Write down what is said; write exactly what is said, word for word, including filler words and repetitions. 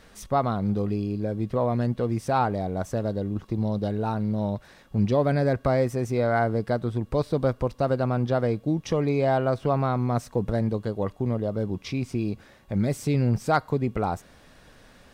Spavandoli, il ritrovamento risale alla sera dell'ultimo dell'anno. Un giovane del paese si era recato sul posto per portare da mangiare ai cuccioli e alla sua mamma, scoprendo che qualcuno li aveva uccisi e messi in un sacco di plastica.